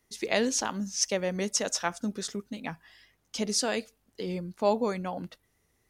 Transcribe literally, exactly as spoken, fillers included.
hvis vi alle sammen skal være med til at træffe nogle beslutninger, kan det så ikke øh, foregå enormt